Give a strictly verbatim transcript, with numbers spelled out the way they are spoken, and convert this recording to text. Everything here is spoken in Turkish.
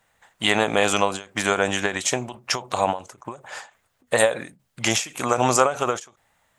Yeni mezun olacak biz öğrenciler için bu çok daha mantıklı. Eğer gençlik yıllarımızda ne kadar çok